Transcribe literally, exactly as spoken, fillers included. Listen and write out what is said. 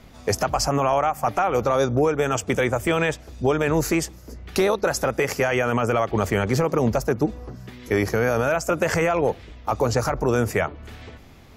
está pasando la hora fatal, otra vez vuelven hospitalizaciones, vuelven U C Is. ¿Qué otra estrategia hay además de la vacunación? Aquí se lo preguntaste tú, que dije, además de la estrategia hay algo, aconsejar prudencia.